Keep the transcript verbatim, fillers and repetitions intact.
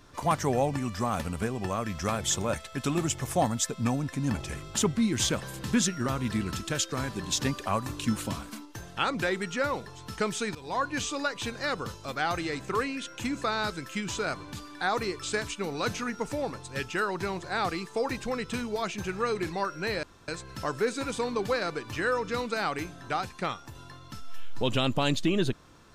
Quattro all-wheel drive and available Audi Drive Select. It delivers performance that no one can imitate. So be yourself. Visit your Audi dealer to test drive the distinct Audi Q five. I'm David Jones. Come see the largest selection ever of Audi A threes, Q fives, and Q sevens. Audi Exceptional Luxury Performance at Gerald Jones Audi, forty twenty-two Washington Road in Martinez, or visit us on the web at gerald jones audi dot com. Well, John Feinstein is a